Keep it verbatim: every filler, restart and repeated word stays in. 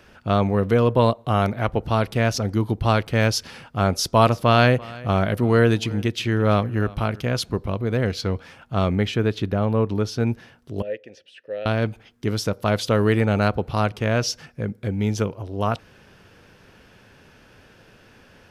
Um, we're available on Apple Podcasts, on Google Podcasts, on Spotify, uh, everywhere that you can get your uh, your podcasts. We're probably there. So uh, make sure that you download, listen, like, and subscribe. Give us that five-star rating on Apple Podcasts. It, it means a, a lot.